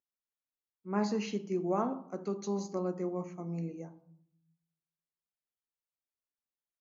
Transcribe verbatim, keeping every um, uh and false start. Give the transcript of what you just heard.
M'has eixit igual a tots els de la teua família.